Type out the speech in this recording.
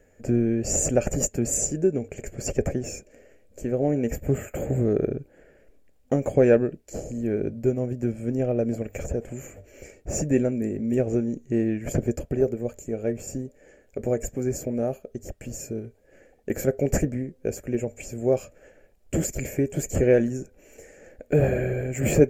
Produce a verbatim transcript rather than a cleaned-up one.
de l'artiste Sid, donc l'expo cicatrice, qui est vraiment une expo, je trouve, euh, incroyable, qui euh, donne envie de venir à la Maison Le Quartier à Toulouse. Sid est l'un de mes meilleurs amis, et ça me fait trop plaisir de voir qu'il réussit à pouvoir exposer son art, et qu'il puisse, euh, et que cela contribue à ce que les gens puissent voir tout ce qu'il fait, tout ce qu'il réalise. Euh, je lui souhaite